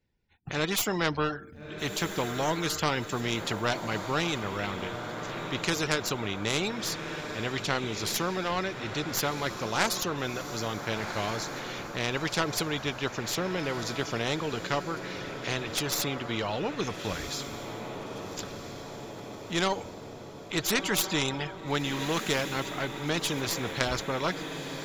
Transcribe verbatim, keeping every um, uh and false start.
And I just remember it took the longest time for me to wrap my brain around it, because it had so many names, and every time there was a sermon on it, it didn't sound like the last sermon that was on Pentecost, and every time somebody did a different sermon, there was a different angle to cover, and it just seemed to be all over the place. You know, it's interesting when you look at, and I've, I've mentioned this in the past, but I'd like